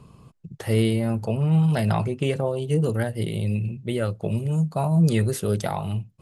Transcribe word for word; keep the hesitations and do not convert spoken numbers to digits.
Thì cũng này nọ kia kia thôi, chứ thực ra thì bây giờ cũng có nhiều cái sự lựa chọn.